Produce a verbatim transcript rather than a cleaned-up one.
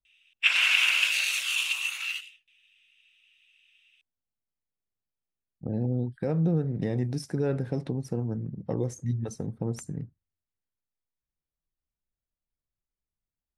آه، الكلام ده من يعني الديسك ده دخلته مثلا من أربع سنين مثلا خمس سنين.